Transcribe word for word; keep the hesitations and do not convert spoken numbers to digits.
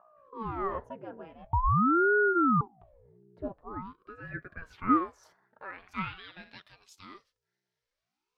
Yeah, that's a good way to... to a point. Does it help with those files? Or anxiety about that kind of stuff?